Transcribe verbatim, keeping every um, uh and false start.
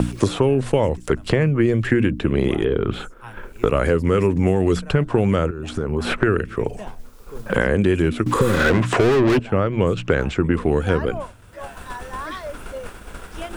The sole fault that can be imputed to me is that I have meddled more with temporal matters than with spiritual, and it is a crime for which I must answer before heaven.